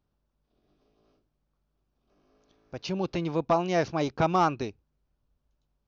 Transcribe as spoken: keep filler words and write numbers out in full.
Почему ты не выполняешь мои команды?